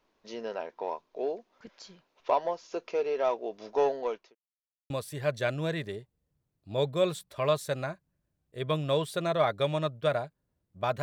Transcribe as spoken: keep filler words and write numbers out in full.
지는 알 것 같고 그치. 파머스 캐리라고 무거운 걸 들... ମସିହା ଜାନୁଆରୀରେ ମୋଗଲ ସ୍ଥଳ ସେନା ଏବଂ ନୌସେନାର ଆଗମନ ଦ୍ୱାରା ବାଧା